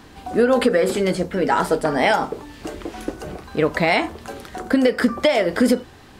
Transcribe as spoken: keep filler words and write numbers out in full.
요렇게 멜 수 있는 제품이 나왔었잖아요. 이렇게. 근데 그때 그 제품